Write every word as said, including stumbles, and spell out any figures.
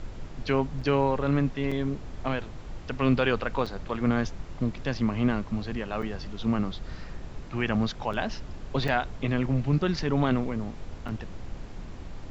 Yo, yo realmente, a ver, te preguntaría otra cosa. ¿Tú alguna vez como que te has imaginado cómo sería la vida si los humanos tuviéramos colas? O sea, en algún punto el ser humano, bueno, ante